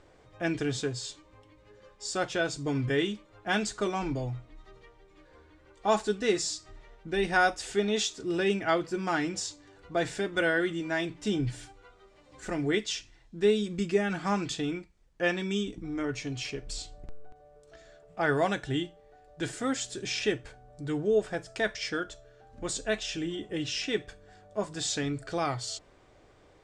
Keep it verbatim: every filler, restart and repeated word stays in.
entrances, such as Bombay and Colombo. After this, they had finished laying out the mines by February the nineteenth, from which they began hunting enemy merchant ships. Ironically, the first ship the Wolf had captured was actually a ship of the same class.